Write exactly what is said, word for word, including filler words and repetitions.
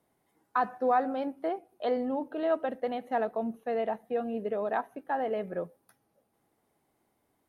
Actualmente, el núcleo pertenece a la Confederación Hidrográfica del Ebro.